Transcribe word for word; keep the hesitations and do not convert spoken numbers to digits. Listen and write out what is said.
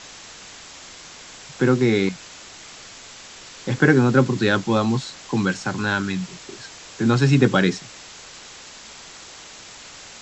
Espero que, espero que en otra oportunidad podamos conversar nuevamente, pues. No sé si te parece.